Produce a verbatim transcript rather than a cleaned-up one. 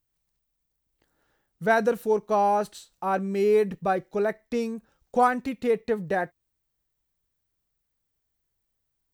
Weather forecasts are made by collecting quantitative data